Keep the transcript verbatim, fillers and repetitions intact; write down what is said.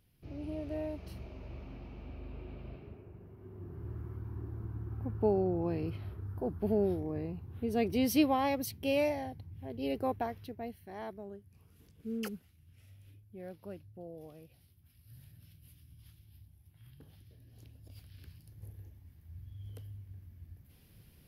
You hear that? Good boy. Good boy. He's like, do you see why I'm scared? I need to go back to my family. Mm. You're a good boy.